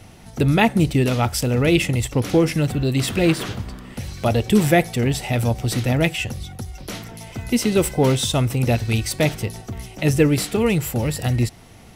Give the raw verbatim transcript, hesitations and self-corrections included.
The magnitude of acceleration is proportional to the displacement, but the two vectors have opposite directions. This is of course something that we expected, as the restoring force and this